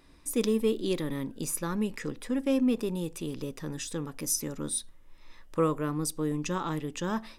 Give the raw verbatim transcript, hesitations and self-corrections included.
dili ve İran'ın İslami kültür ve medeniyetiyle tanıştırmak istiyoruz. Programımız boyunca ayrıca